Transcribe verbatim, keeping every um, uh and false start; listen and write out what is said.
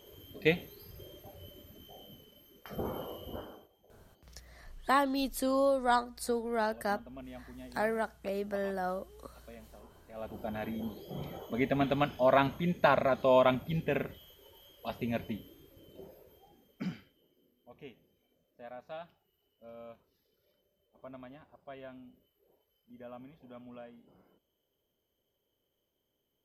okay kami tu rang chung rakap arak belau apa yang saya lakukan hari ini. Bagi teman-teman orang pintar atau orang pinter pasti ngerti. Oke, saya rasa eh, apa namanya apa yang di dalam ini sudah mulai